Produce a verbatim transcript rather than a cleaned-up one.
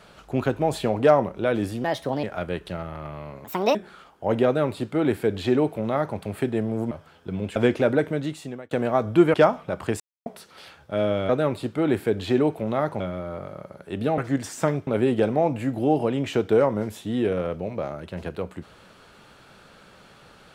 Concrètement, si on regarde là les images tournées avec un cinq D, regardez un petit peu l'effet de Jello qu'on a quand on fait des mouvements. Le monture. Avec la Blackmagic Cinema Camera deux virgule cinq K, la précédente, euh, regardez un petit peu l'effet de Jello qu'on a quand euh, eh bien, en un virgule cinq, on avait également du gros rolling shutter, même si, euh, bon, bah, avec un capteur plus...